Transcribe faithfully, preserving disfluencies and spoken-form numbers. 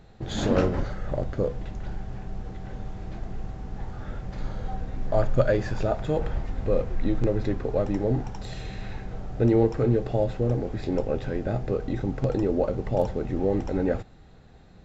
So I put I put Asus laptop, but you can obviously put whatever you want. Then you want to put in your password. I'm obviously not going to tell you that, but you can put in your whatever password you want, and then you have